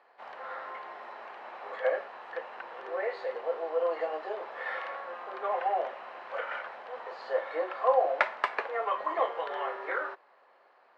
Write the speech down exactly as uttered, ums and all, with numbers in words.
Okay. Wait a second. What, what are we going to do? We go home. What the second? Home? Yeah, look, we don't belong here.